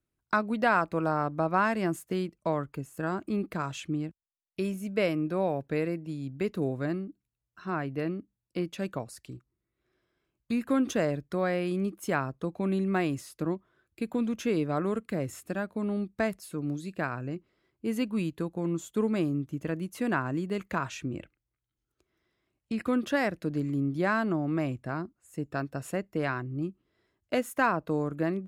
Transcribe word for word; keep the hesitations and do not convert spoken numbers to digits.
Ha guidato la Bavarian State Orchestra in Kashmir, esibendo opere di Beethoven, Haydn e Tchaikovsky. Il concerto è iniziato con il maestro che conduceva l'orchestra con un pezzo musicale eseguito con strumenti tradizionali del Kashmir. Il concerto dell'indiano Mehta, settantasette anni, è stato organizzato